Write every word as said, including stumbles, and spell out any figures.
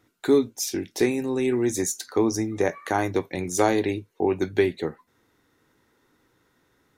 could certainly resist causing that kind of anxiety for the baker.